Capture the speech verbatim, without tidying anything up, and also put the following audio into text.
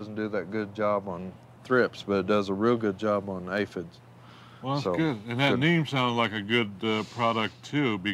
Doesn't do that good job on thrips, but it does a real good job on aphids. Well, that's so, good. And that good. neem sounded like a good uh, product too.